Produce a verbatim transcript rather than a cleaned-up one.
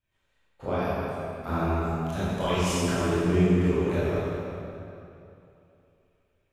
quite a um, a bitey kind of mood or whatever.